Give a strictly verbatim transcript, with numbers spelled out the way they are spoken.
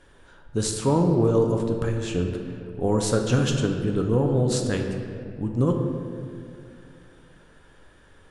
The strong will of the patient or suggestion in the normal state would not